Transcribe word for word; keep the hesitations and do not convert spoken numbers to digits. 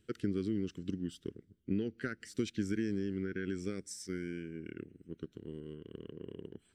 Аткин зайду немножко в другую сторону. Но как с точки зрения именно реализации вот этого